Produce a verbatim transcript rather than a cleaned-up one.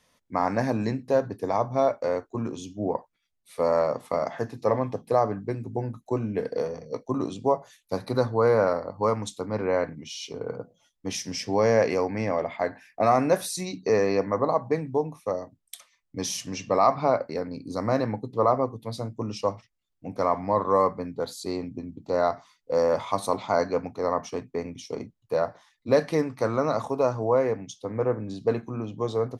معناها اللي انت بتلعبها آه، كل اسبوع. ف- فحته طالما انت بتلعب البينج بونج كل آه، كل اسبوع، فكده هوايه هوايه مستمره يعني، مش آه، مش مش هوايه يوميه ولا حاجه. انا عن نفسي آه، لما بلعب بينج بونج فمش مش بلعبها يعني. زمان لما كنت بلعبها كنت مثلا كل شهر ممكن العب مره بين درسين بين بتاع، آه، حصل حاجه ممكن العب شويه بينج شويه بتاع. لكن كان اللي انا اخدها هوايه مستمره بالنسبه لي كل اسبوع زي ما انت